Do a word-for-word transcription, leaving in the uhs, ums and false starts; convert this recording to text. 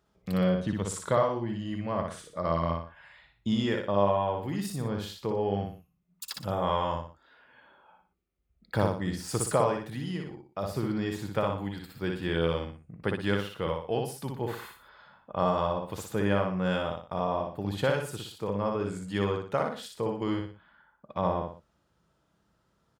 э, типа Скал и Макс. А, и а, выяснилось, что а, как бы со Скалой три, особенно если там будет вот эти э, поддержка отступов а, постоянная, а, получается, что надо сделать так, чтобы а,